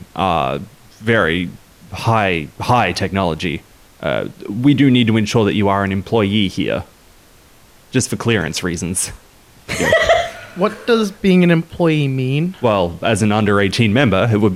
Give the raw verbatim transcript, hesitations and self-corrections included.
uh, very high high technology. Uh, we do need to ensure that you are an employee here, just for clearance reasons. Yeah. What does being an employee mean? Well, as an under eighteen member, it would